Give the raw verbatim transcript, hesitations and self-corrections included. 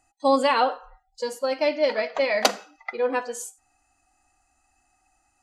pulls out, just like I did right there. You don't have to